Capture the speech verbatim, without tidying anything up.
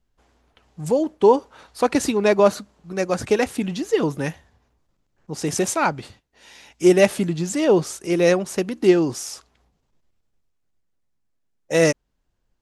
Voltou. Só que assim, o negócio, o negócio é que ele é filho de Zeus, né? Não sei se você sabe. Ele é filho de Zeus, ele é um semideus.